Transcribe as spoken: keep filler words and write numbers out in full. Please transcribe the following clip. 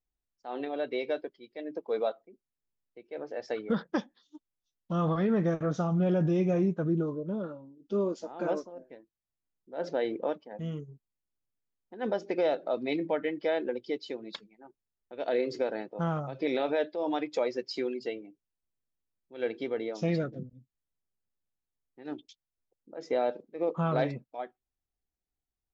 सामने वाला देगा तो ठीक है, नहीं तो कोई बात नहीं। ठीक है, बस ऐसा ही है। हाँ वही मैं कह रहा हूँ, सामने वाला देगा ही तभी लोगे ना, वो तो हाँ सबका बस, और होता है। क्या है। बस भाई, और क्या है। हम्म। है ना, बस देखो यार, मेन इंपॉर्टेंट क्या है, लड़की अच्छी होनी चाहिए ना। अगर अरेंज कर रहे हैं तो। हाँ बाकी लव है तो हमारी चॉइस अच्छी होनी चाहिए। वो लड़की बढ़िया होनी सही बात है चाहिए। भाई। है ना। बस यार देखो, हाँ लाइफ भाई। पार्ट